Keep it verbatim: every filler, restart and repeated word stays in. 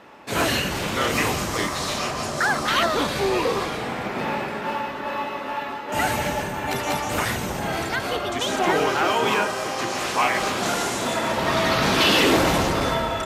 On your face. Destroy all your defiance.